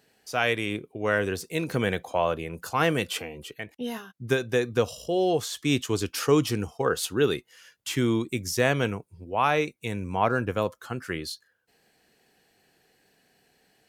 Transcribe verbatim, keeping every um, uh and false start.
society where there's income inequality and climate change. And yeah. the, the, the whole speech was a Trojan horse, really, to examine why in modern developed countries